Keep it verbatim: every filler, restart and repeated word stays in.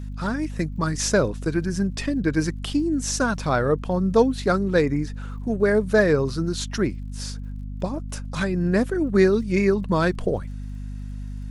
I think myself that it is intended as a keen satire upon those young ladies who wear veils in the streets, but I never will yield my point.